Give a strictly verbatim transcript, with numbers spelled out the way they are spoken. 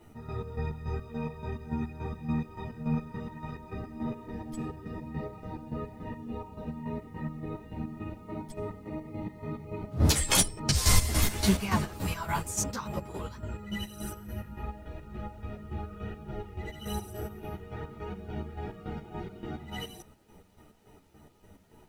Together we are unstoppable.